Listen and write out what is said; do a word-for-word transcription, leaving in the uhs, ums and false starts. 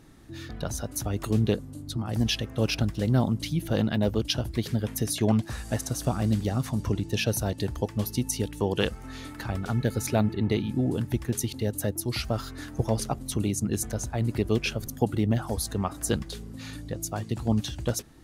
Das hat zwei Gründe. Zum einen steckt Deutschland länger und tiefer in einer wirtschaftlichen Rezession, als das vor einem Jahr von politischer Seite prognostiziert wurde. Kein anderes Land in der E U entwickelt sich derzeit so schwach, woraus abzulesen ist, dass einige Wirtschaftsprobleme hausgemacht sind. Der zweite Grund: Das